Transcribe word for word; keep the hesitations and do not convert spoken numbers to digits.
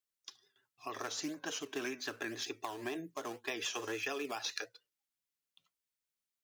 El recinte s'utilitza principalment per a hoquei sobre gel i bàsquet.